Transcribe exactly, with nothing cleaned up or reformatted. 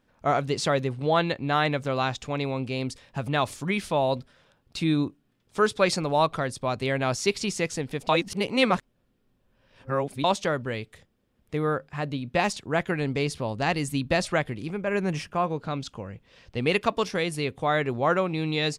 or they, sorry, they've won nine of their last twenty-one games, have now free-falled to first place in the wild card spot. They are now sixty-six and fifty. All-Star break. They were had the best record in baseball. That is the best record, even better than the Chicago Cubs, Corey. They made a couple trades. They acquired Eduardo Nunez